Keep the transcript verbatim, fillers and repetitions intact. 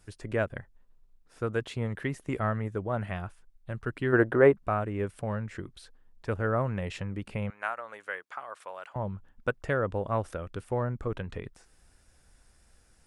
together, so that she increased the army the one half, and procured a great body of foreign troops, till her own nation became not only very powerful at home, but terrible also to foreign potentates.